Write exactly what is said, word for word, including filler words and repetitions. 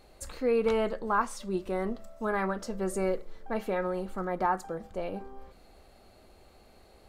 It was created last weekend when I went to visit my family for my dad's birthday.